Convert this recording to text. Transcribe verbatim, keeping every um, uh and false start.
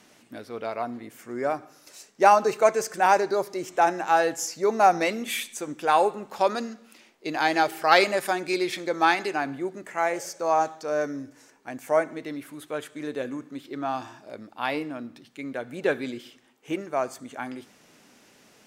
mehr so daran wie früher. Ja, und durch Gottes Gnade durfte ich dann als junger Mensch zum Glauben kommen, in einer freien evangelischen Gemeinde, in einem Jugendkreis dort. Ähm, ein Freund, mit dem ich Fußball spiele, der lud mich immer ähm, ein und ich ging da widerwillig hin, weil es mich eigentlich